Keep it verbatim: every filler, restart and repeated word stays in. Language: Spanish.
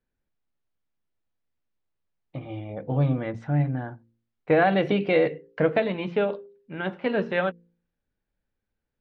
Eh, uy, me suena. Que dale, sí, que creo que al inicio no es que los llevan